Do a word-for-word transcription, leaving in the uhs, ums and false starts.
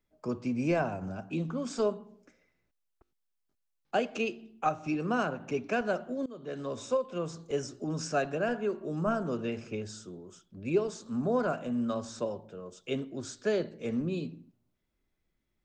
cotidiana. Incluso hay que afirmar que cada uno de nosotros es un sagrario humano de Jesús. Dios mora en nosotros, en usted, en mí.